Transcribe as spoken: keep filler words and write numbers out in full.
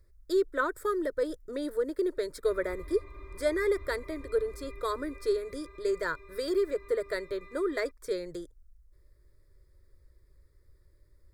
ఈ ప్లాట్ఫాంలపై మీ ఉనికిని పెంచుకోవడానికి, జనాల కంటెంట్ గురించి కామెంట్ చేయండి లేదా వేరే వ్యక్తుల కంటెంట్ను లైక్ చేయండి.